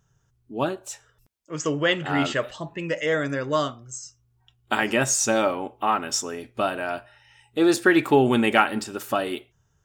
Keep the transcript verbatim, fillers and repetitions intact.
What? It was the wind, Grisha, um, pumping the air in their lungs. I guess so, honestly. But uh, it was pretty cool when they got into the fight.